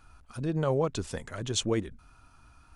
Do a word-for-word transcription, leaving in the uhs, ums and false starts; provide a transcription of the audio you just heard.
I didn't know what to think. I just waited.